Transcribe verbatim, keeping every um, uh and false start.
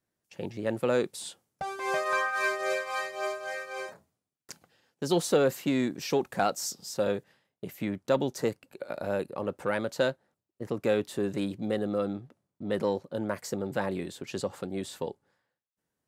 change the envelopes. There's also a few shortcuts, so if you double tick uh, on a parameter, it'll go to the minimum, middle and maximum values, which is often useful.